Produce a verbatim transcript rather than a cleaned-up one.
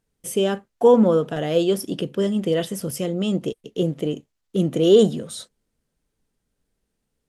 sea cómodo para ellos y que puedan integrarse socialmente entre, entre ellos.